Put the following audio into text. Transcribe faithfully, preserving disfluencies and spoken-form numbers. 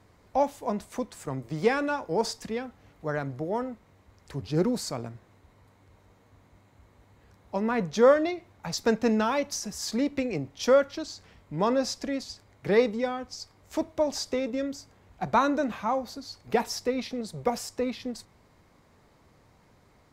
Off on foot from Vienna, Austria, where I'm born, to Jerusalem. On my journey, I spent the nights sleeping in churches, monasteries, graveyards, football stadiums, abandoned houses, gas stations, bus stations.